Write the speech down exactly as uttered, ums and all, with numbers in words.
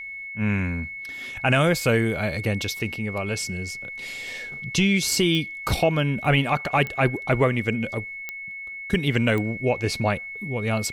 Mm. And I also, again, just thinking of our listeners, do you see common, I mean, I, I, I, I won't even, I couldn't even know what this might, what the answer